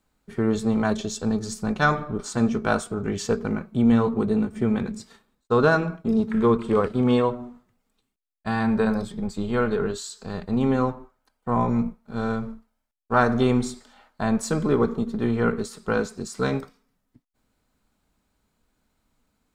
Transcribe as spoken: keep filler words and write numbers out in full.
If your username matches an existing account, we'll send you password reset email within a few minutes. So then you need to go to your email, and then as you can see here, there is uh, an email from uh, Riot Games, and simply what you need to do here is to press this link.